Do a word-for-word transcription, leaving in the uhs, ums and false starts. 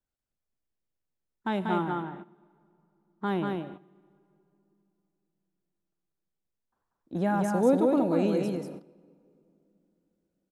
はいはい。はい。いや、そういうところがいいですよ。